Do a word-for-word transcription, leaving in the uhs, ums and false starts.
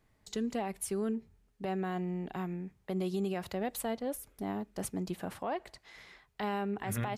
Bestimmte Aktion, wenn man, ähm, wenn derjenige auf der Website ist, ja, dass man die verfolgt. Ähm, als mhm.